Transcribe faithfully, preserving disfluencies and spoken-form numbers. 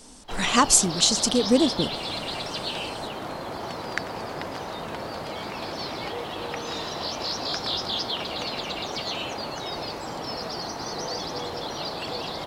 Perhaps he wishes to get rid of me.